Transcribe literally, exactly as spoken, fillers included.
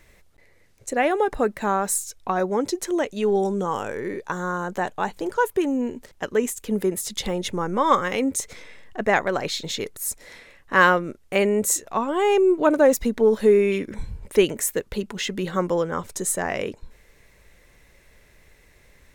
Today on my podcast, I wanted to let you all know uh, that I think I've been at least convinced to change my mind about relationships. Um, and I'm one of those people who thinks that people should be humble enough to say,